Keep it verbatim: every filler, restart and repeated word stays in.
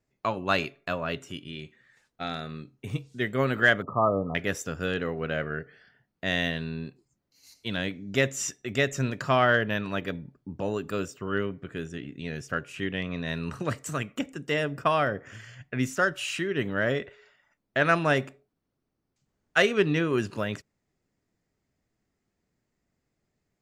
Oh, light, L I T E. Um, they're going to grab a car and I guess the hood or whatever, and you know gets gets in the car and then like a bullet goes through because it, you know starts shooting, and then Light's like, get the damn car, and he starts shooting, right? And I'm like, I even knew it was blank.